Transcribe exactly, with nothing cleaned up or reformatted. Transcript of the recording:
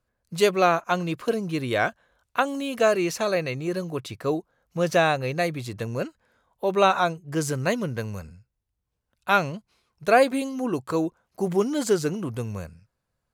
जेब्ला आंनि फोरोंगिरिआ आंनि गारि सालायनायनि रोंग'थिखौ मोजाङै नायबिजिरदोंमोन, अब्ला आं गोजोन्नाय मोनदोंमोन। आं ड्राइभिं मुलुगखौ गुबुन नोजोरजों नुदोंमोन।